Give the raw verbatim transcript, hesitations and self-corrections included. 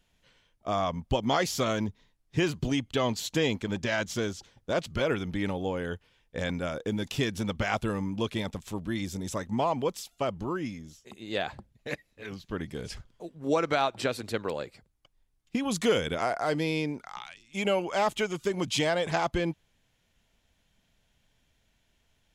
Um, but my son, his bleep don't stink, and the dad says, that's better than being a lawyer. And uh, and the kid's in the bathroom looking at the Febreze, and he's like, Mom, what's Febreze? Yeah. It was pretty good. What about Justin Timberlake? He was good. I, I mean, you know, after the thing with Janet happened,